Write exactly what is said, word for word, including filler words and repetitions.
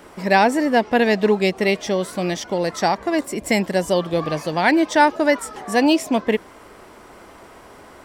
razreda prve, druge i treće osnovne škole Čakovec i Centra za odgoj i obrazovanje Čakovec. Za njih smo pri